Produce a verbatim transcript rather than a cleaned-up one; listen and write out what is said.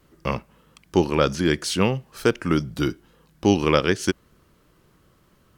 un. Pour la direction, faites le deux. Pour la réception,